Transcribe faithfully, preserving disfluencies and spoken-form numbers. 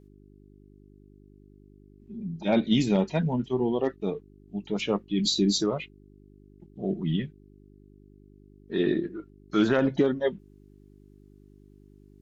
Dell iyi zaten. Monitör olarak da UltraSharp diye bir serisi var. O iyi. Ee, özelliklerine